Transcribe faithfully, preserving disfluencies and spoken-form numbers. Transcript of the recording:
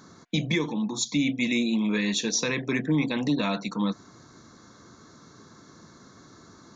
I biocombustibili, invece, sarebbero i primi candidati come